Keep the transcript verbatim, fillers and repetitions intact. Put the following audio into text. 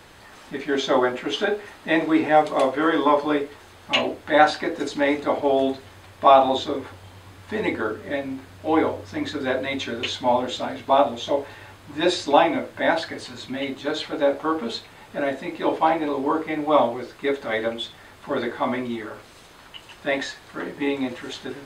if you're so interested. And we have a very lovely uh, basket that's made to hold bottles of vinegar and oil, things of that nature, the smaller size bottles. So this line of baskets is made just for that purpose, and I think you'll find it'll work in well with gift items for the coming year. Thanks for being interested.